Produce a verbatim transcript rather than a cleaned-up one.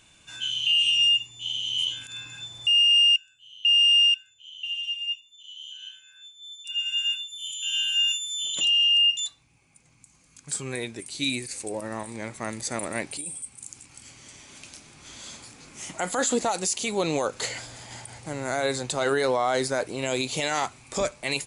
That's what I need the keys for, and I'm gonna find the Silent Night key. At first we thought this key wouldn't work, and that is until I realized that, you know, you cannot put any